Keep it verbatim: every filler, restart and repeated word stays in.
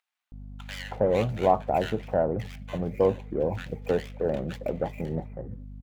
Claire locks eyes with Charlie, and we both feel the first stirrings of recognition.